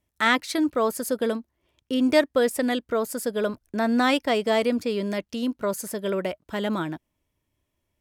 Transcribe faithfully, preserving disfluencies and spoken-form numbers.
Action പ്രോസസ്സുകളും interpersonal പ്രോസസ്സുകളും നന്നായി കൈകാര്യം ചെയ്യുന്ന ടീം പ്രോസസ്സുകളുടെ ഫലമാണ്.